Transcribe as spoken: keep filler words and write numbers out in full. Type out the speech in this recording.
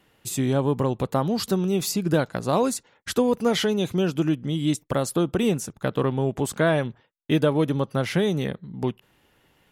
Я выбрал потому, что мне всегда казалось, что в отношениях между людьми есть простой принцип, который мы упускаем и доводим отношения, будь